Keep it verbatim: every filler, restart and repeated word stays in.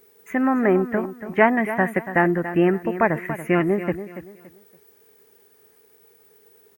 ese momento ya no está aceptando tiempo para sesiones de